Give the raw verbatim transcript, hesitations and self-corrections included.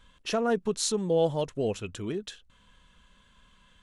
Shall I put some more hot water to it?